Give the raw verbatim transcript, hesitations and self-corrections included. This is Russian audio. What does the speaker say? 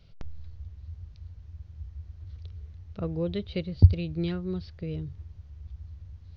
погода через три дня в москве